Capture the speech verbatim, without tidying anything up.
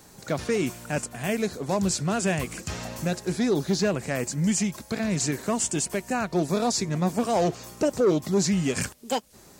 Café Het Heilig Wammes Mazeik. Met veel gezelligheid, muziek, prijzen, gasten, spektakel, verrassingen, maar vooral poppelplezier. De